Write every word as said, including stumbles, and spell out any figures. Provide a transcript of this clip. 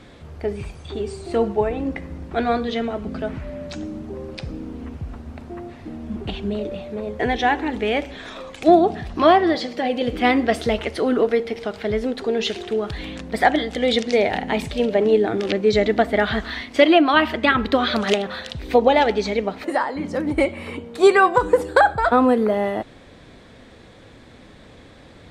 because he's so boring. أنا عنده جامعة بكرة. إهمال إهمال. أنا رجعت على البيت وما بعرف إذا شفتوا هيدي الترند بس like it's all over تيك توك فلازم تكونوا شفتوها. بس قبل قلت له يجيب لي آيس كريم فانيلا لأنه بدي أجربها صراحة. صار لي ما بعرف قد إيه عم بتوهم عليها فولا بدي أجربها. زعلي جاب لي كيلو بوظة. عامل